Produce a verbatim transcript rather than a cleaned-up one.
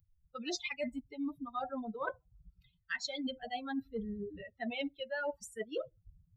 فبلاش الحاجات دي تتم في نهار رمضان عشان نبقى دايما في التمام كده وفي السليم.